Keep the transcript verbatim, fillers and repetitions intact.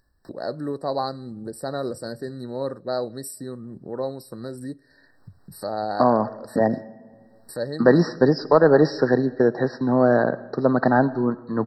وقبله طبعا بسنة ولا سنتين نيمار بقى وميسي وراموس والناس دي. ف اه يعني فاهم باريس باريس وضع باريس غريب كده، تحس ان هو طول لما كان عنده نجوم